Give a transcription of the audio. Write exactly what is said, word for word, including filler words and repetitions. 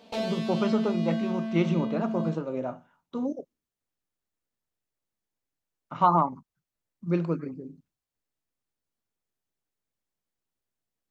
Professor तो exactly वो तेज़ ही होते हैं ना प्रोफ़ेसर वग़ैरह, तो वो हाँ, हाँ। बिल्कुल, बिल्कुल।